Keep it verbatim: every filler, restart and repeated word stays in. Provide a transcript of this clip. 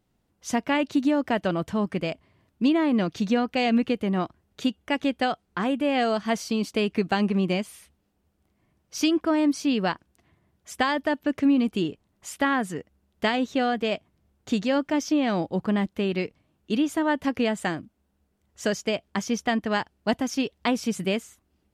社会起業家とのトークで未来の起業家へ向けてのきっかけとアイデアを発信していく番組です。進行 エムシー はスタートアップコミュニティスターズ代表で起業家支援を行っている入澤拓也さん、そしてアシスタントは私アイシスです。